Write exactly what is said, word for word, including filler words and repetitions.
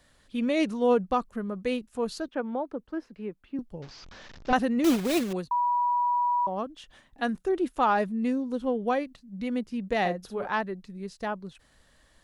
He made Lord Buckram a bait for such a multiplicity of pupils that a new wing was lodged, and thirty-five new little white dimity beds were added to the establishment.